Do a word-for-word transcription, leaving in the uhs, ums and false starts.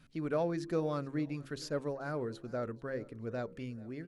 He would always go on reading for several hours without a break and without being weary.